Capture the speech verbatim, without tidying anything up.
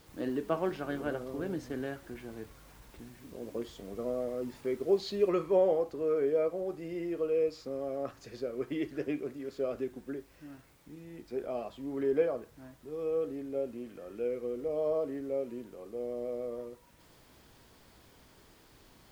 Mais les paroles, j'arriverai à les retrouver, mais c'est l'air que j'avais. Dans le son grain, il fait grossir le ventre et arrondir les seins. C'est ça, oui, il dit ça, découplé. Ouais. Ah, si vous voulez l'air. Ouais. La li la li la l'air la li la li la la.